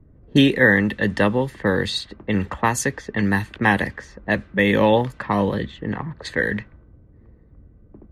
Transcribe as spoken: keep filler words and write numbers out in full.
He earned a double first in Classics and Mathematics at Balliol College in Oxford.